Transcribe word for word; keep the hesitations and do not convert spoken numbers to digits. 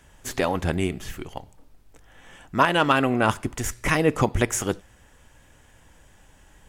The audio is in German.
der Unternehmensführung. Meiner Meinung nach gibt es keine komplexere